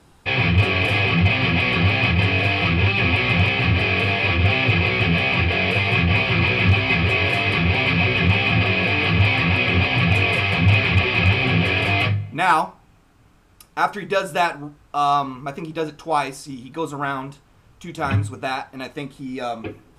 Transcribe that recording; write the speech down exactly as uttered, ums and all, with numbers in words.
Now, after he does that, um, I think he does it twice. He, he goes around two times with that, and I think he um,